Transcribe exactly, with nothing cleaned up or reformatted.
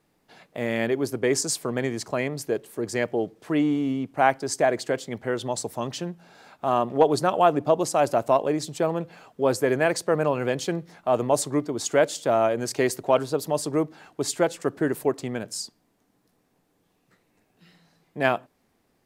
And it was the basis for many of these claims that, for example, pre-practice static stretching impairs muscle function. Um, what was not widely publicized, I thought, ladies and gentlemen, was that in that experimental intervention, uh, the muscle group that was stretched, uh, in this case the quadriceps muscle group, was stretched for a period of fourteen minutes. Now,